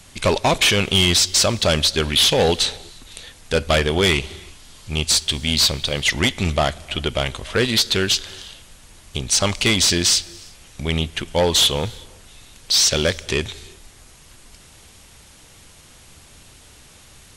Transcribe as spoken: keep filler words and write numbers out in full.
option is sometimes the result, that by the way needs to be sometimes written back to the bank of registers. In some cases we need to also select it